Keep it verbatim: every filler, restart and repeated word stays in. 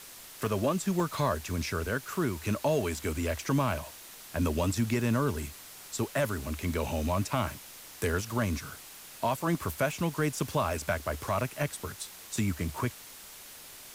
For the ones who work hard to ensure their crew can always go the extra mile, and the ones who get in early so everyone can go home on time, there's Grainger, offering professional-grade supplies backed by product experts so you can quick